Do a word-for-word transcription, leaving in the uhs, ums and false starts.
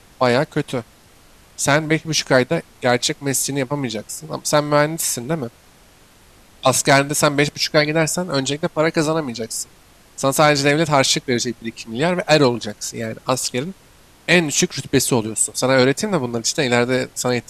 Baya kötü. Sen belki buçuk ayda gerçek mesleğini yapamayacaksın. Ama sen mühendissin değil mi? Askerde sen beş buçuk ay gidersen öncelikle para kazanamayacaksın. Sana sadece devlet harçlık verecek bir iki milyar ve er olacaksın. Yani askerin en düşük rütbesi oluyorsun. Sana öğreteyim de bunları işte ileride sana